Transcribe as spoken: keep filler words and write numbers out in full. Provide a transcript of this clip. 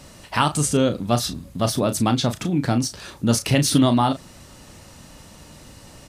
Härteste, was, was du als Mannschaft tun kannst. Und das kennst du normal